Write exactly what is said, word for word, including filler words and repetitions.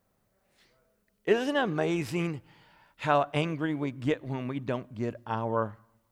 Isn't it amazing how angry we get when we don't get our